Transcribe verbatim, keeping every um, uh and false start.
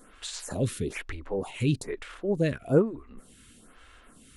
Selfish people hate it for their own